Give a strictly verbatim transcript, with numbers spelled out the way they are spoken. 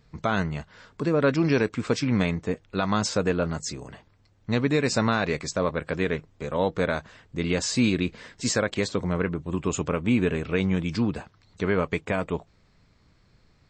campagna, poteva raggiungere più facilmente la massa della nazione. Nel vedere Samaria che stava per cadere per opera degli Assiri, si sarà chiesto come avrebbe potuto sopravvivere il regno di Giuda, che aveva peccato